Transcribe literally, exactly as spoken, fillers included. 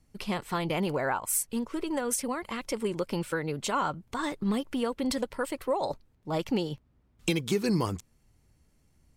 you can't find anywhere else, including those who aren't actively looking for a new job, but might be open to the perfect role, like me. In a given month,